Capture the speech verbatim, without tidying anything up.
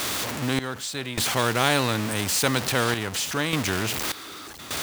New York City's Hart Island a cemetery of strangers.